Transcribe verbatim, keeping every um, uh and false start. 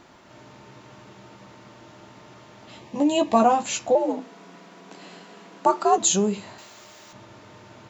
Мне пора в школу. Пока, Джой.